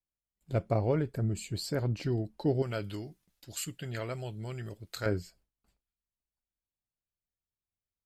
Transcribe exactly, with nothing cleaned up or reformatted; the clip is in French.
La parole est à Monsieur Sergio Coronado, pour soutenir l'amendement numéro treize.